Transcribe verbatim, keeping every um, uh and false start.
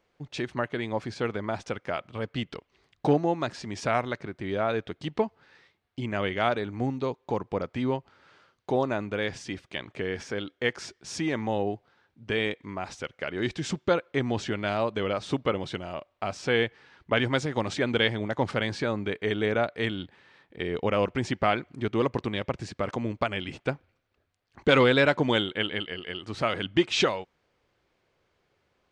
Chief Marketing Officer de Mastercard. Repito, cómo maximizar la creatividad de tu equipo y navegar el mundo corporativo con Andrés Sifken, que es el ex C M O de Mastercard. Y hoy estoy súper emocionado, de verdad súper emocionado. Hace varios meses que conocí a Andrés en una conferencia donde él era el eh, orador principal. Yo tuve la oportunidad de participar como un panelista, pero él era como el, el, el, el, el tú sabes, el big show.